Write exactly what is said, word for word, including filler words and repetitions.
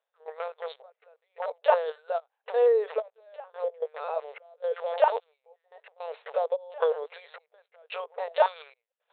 Montella, ehi fratello romano,